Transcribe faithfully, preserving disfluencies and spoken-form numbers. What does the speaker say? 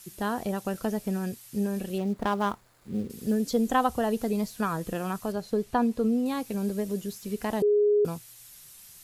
era qualcosa che non, non rientrava, non c'entrava con la vita di nessun altro, era una cosa soltanto mia che non dovevo giustificare a nessuno.